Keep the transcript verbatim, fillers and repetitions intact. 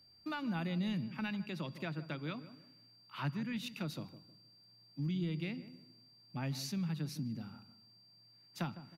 마지막 날에는 하나님께서 어떻게 하셨다고요? 아들을 시켜서 우리에게 말씀하셨습니다. 자,